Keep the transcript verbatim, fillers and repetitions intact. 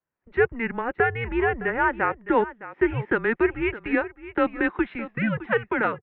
जब निर्माता ने मेरा नया लैपटॉप सही समय पर भेज दिया तब मैं खुशी से उछल पड़ा।